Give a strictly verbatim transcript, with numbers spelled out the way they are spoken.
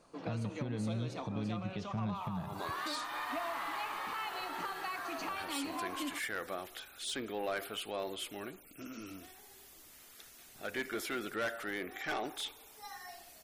刚才去了明尼苏达的地铁上了去哪？ Some things to share about single life as well this morning. I did go through the directory and count.